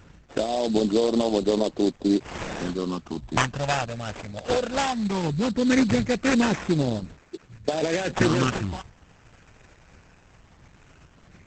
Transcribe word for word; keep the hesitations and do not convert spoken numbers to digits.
Ciao, buongiorno, buongiorno a tutti. Buongiorno a tutti. Ben trovato Massimo. Orlando, buon pomeriggio anche a te Massimo. Ciao ragazzi. Ciao, Massimo.